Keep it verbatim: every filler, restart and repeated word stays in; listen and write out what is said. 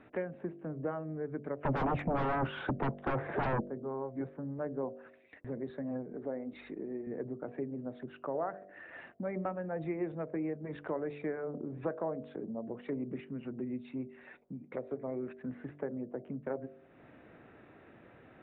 ten system zdalny wypracowaliśmy już podczas tego wiosennego zawieszenia zajęć edukacyjnych w naszych szkołach. No i mamy nadzieję, że na tej jednej szkole się zakończy, no bo chcielibyśmy, żeby dzieci pracowały w tym systemie takim tradycyjnym.